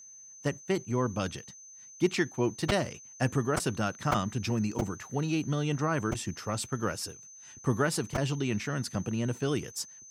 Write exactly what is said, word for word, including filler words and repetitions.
that fit your budget. Get your quote today at Progressive dot com to join the over twenty-eight million drivers who trust Progressive. Progressive Casualty Insurance Company and Affiliates.